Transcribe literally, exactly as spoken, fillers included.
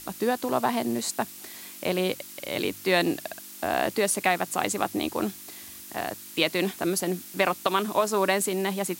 työtulovähennystä. Eli, eli työn, työssä käyvät saisivat niin kuin, tietyn tämmöisen verottoman osuuden sinne ja sit